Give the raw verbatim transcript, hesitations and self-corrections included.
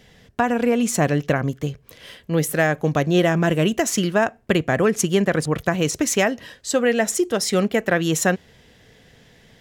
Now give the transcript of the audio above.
para realizar el trámite. Nuestra compañera Margarita Silva preparó el siguiente reportaje especial sobre la situación que atraviesan